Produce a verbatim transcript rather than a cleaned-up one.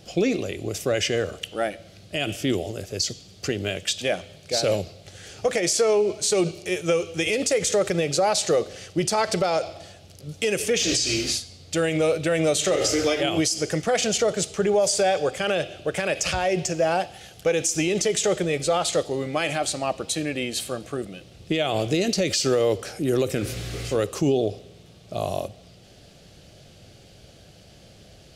completely with fresh air. Right. And fuel if it's pre-mixed. Yeah, got so, it. Okay, so, so the, the intake stroke and the exhaust stroke, we talked about inefficiencies during the during those strokes. Like yeah. we, the compression stroke is pretty well set. We're kind of we're kind of tied to that, but it's the intake stroke and the exhaust stroke where we might have some opportunities for improvement. Yeah, the intake stroke, you're looking for a cool uh,